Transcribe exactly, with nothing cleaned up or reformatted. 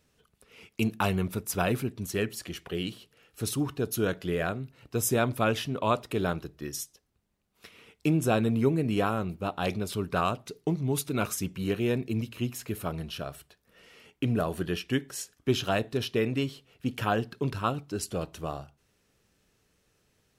In einem verzweifelten Selbstgespräch versucht er zu erklären, dass er am falschen Ort gelandet ist. In seinen jungen Jahren war Aigner Soldat und musste nach Sibirien in die Kriegsgefangenschaft. Im Laufe des Stücks beschreibt er ständig, wie kalt und hart es dort war.